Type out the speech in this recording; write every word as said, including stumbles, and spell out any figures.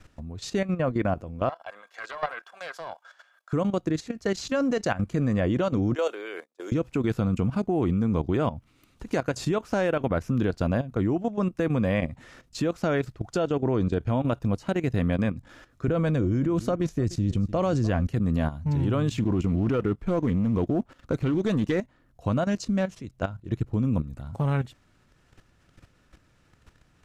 뭐 시행령이라던가 아니면 개정안을 통해서 그런 것들이 실제 실현되지 않겠느냐 이런 우려를 의협 쪽에서는 좀 하고 있는 거고요. 특히 아까 지역사회라고 말씀드렸잖아요. 그러니까 이 부분 때문에 지역사회에서 독자적으로 이제 병원 같은 거 차리게 되면은 그러면은 의료 서비스의 질이 좀 떨어지지 않겠느냐. 이제 이런 식으로 좀 우려를 표하고 있는 거고, 그러니까 결국엔 이게 권한을 침해할 수 있다. 이렇게 보는 겁니다. 권한을